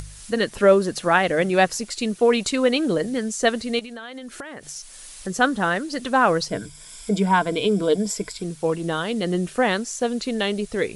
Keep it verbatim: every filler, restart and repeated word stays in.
Then it throws its rider in U F sixteen forty-two in England and seventeen eighty-nine in France, and sometimes it devours him, and you have in England sixteen forty-nine and in France seventeen ninety-three.